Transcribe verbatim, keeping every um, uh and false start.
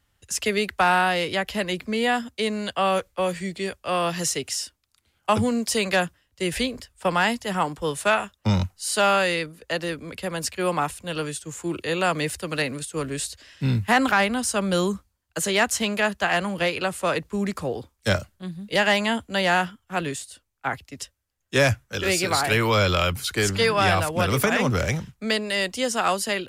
skal vi ikke bare, jeg kan ikke mere end at, at hygge og have sex. Og hun tænker, det er fint for mig, det har hun prøvet før. Mm. Så øh, er det, kan man skrive om aftenen, eller hvis du er fuld, eller om eftermiddagen, hvis du har lyst. Mm. Han regner så med, altså jeg tænker, der er nogle regler for et booty call. Ja. Mm-hmm. Jeg ringer, når jeg har lyst-agtigt. Ja, eller skriver, eller skal skriver, i aften, eller, eller hvad fanden det måtte være, ikke? Men øh, de har så aftalt,